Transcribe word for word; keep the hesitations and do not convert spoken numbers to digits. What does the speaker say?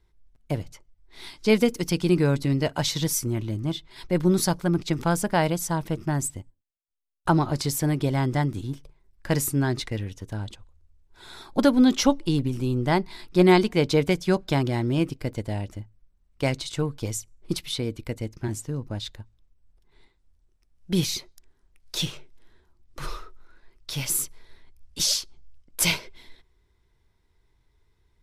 Evet, Cevdet ötekini gördüğünde aşırı sinirlenir ve bunu saklamak için fazla gayret sarf etmezdi. Ama acısını gelenden değil, karısından çıkarırdı daha çok. O da bunu çok iyi bildiğinden genellikle Cevdet yokken gelmeye dikkat ederdi. Gerçi çoğu kez hiçbir şeye dikkat etmezdi, o başka. Bir, iki, bu kez işte...